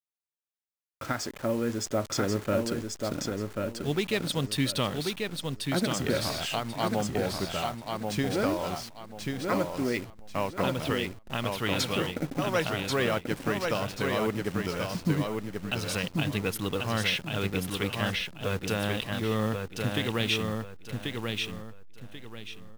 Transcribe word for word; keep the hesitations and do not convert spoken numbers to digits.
Classic always a stuff to refer to. Stuff to refer to. Well, we gave this one two stars. Well, we gave this one two stars. Yes. I'm, I'm on board with that. I'm, I'm on two stars. Two stars. I'm a three. Oh, God. I'm a three. I'm a three as well. I'll rate it three. I'd give three stars to. I wouldn't give them two. I wouldn't give them two. As I say, I think that's a little bit harsh. I think that's three cash. But your configuration, configuration, configuration.